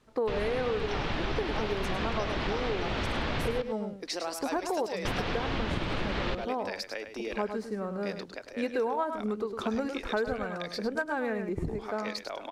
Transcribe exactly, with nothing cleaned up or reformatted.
또 에어를 팬들이 되게 많아가지고 대개봉 살 거거든요. 그때 한 번씩 봐주시면은 이게 또 영화관에서 보면 또 감독이 또 다르잖아요. 현장 감이라는 게 있으니까